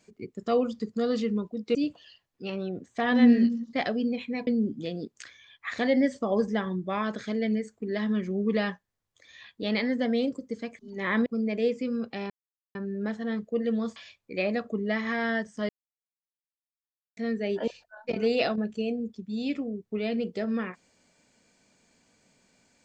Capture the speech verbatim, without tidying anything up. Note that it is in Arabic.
التطور التكنولوجي الموجود دلوقتي يعني فعلا إمم. مبسوطة قوي ان احنا بن يعني خلى الناس في عزلة عن بعض، خلى الناس كلها مشغولة. يعني انا زمان كنت فاكرة ان عم كنا لازم آه، مثلا كل مصر العيلة كلها تصيف مثلا زي أيوه. شاليه او مكان كبير وكلنا نتجمع